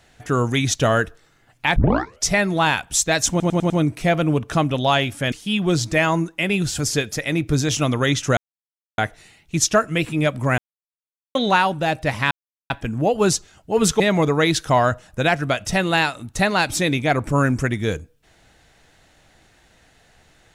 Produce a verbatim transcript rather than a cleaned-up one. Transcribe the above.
after a restart. At ten laps, that's when, when, when Kevin would come to life, and he was down any to any position on the racetrack. He'd start making up ground. What allowed that to happen? What was what was going on with the race car that after about ten, lap, ten laps in, he got her purring pretty good?